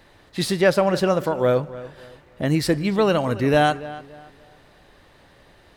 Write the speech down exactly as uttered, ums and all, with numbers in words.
She said, yes, I want to sit on the front row. And he said, you really don't want to do that?